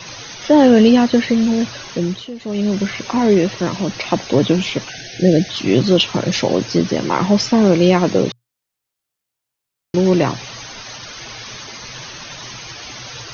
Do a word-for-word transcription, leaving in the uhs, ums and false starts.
塞尔维利亚就是因为我们去的时候，因为不是二月份，然后差不多就是那个橘子成熟的季节嘛，然后塞尔维利亚的路两